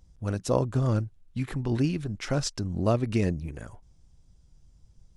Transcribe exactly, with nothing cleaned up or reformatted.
When it's all gone, you can believe and trust and love again, you know.